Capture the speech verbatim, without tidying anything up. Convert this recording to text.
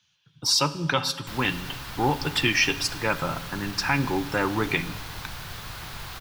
A sudden gust of wind brought the two ships together and entangled their rigging.